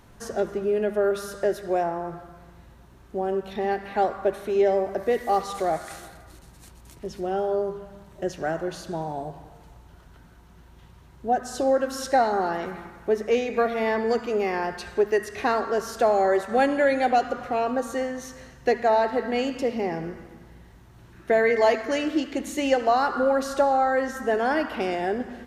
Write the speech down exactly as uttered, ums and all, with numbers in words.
of the universe as well, one can't help but feel a bit awestruck, as well as rather small. What sort of sky was Abraham looking at with its countless stars, wondering about the promises that God had made to him? Very likely he could see a lot more stars than I can,